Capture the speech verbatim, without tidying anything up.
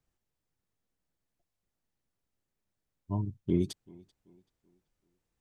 Ngon. Chị